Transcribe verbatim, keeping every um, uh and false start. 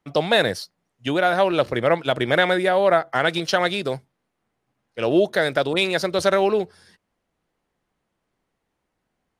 Phantom Menace, yo hubiera dejado los primeros, la primera media hora a Anakin chamaquito, que lo buscan en Tatooine y hacen todo ese revolú.